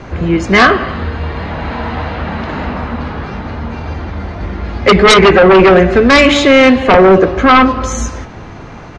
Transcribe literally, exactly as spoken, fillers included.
Use now. Agree to the legal information, follow the prompts.